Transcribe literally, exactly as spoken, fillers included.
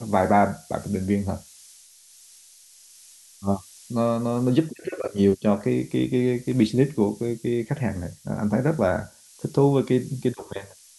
vài ba bạn tình nguyện viên thôi. Ờ, nó nó nó giúp rất là nhiều cho cái cái cái cái business của cái cái khách hàng này. Ờ, anh thấy rất là thích thú với cái cái domain này.